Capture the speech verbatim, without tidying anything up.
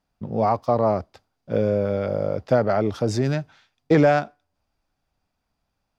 وعقارات تابعة للخزينة إلى